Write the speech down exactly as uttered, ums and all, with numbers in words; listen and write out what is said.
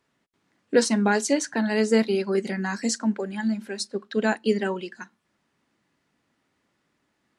Los embalses, canales de riego y drenajes componían la infraestructura hidráulica.